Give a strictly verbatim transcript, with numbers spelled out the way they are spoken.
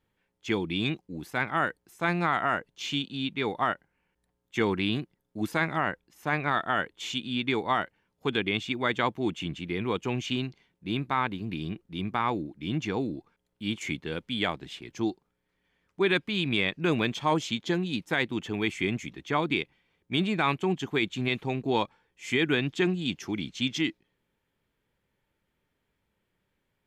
九零五三二三二二七一六二 九零五三二三二二七一六二，或者联系外交部紧急联络中心零八零零零八五零九五，以取得必要的协助。为了避免论文抄袭争议再度成为选举的焦点，民进党中执会今天通过学伦争议处理机制。